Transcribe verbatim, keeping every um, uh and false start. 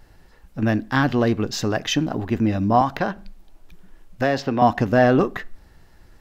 and then add label at selection. That will give me a marker. There's the marker there, look.